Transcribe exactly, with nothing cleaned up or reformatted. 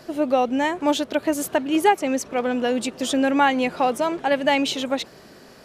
Wygodne, może trochę ze stabilizacją jest problem dla ludzi, którzy normalnie chodzą, ale wydaje mi się, że właśnie